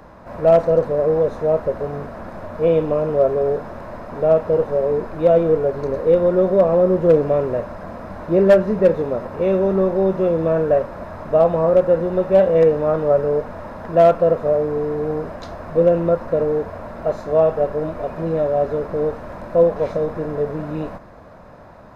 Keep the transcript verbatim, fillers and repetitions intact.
ला तरफ़उ अस्वातकुम, ए ईमान वालो, ला तरफ़उ या अय्युहल्लज़ीना, ए वो लोगों आमनू जो ईमान लाए, ये लफ्ज़ी तर्जुमा है, ए वो लोगों जो ईमान लाए। बा मुहावरा तर्जुमा क्या, ए ईमान वालो, ला तरफ़उ बुलंद मत करो, अस्वातकुम अपनी आवाज़ों को, फ़ौक़ सौतिन नबी,